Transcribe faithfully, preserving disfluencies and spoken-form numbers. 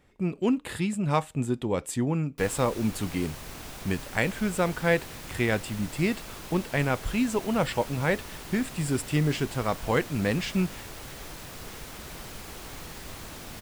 und krisenhaften Situationen besser umzugehen. Mit Einfühlsamkeit, Kreativität und einer Prise Unerschrockenheit hilft die systemische Therapeuten Menschen,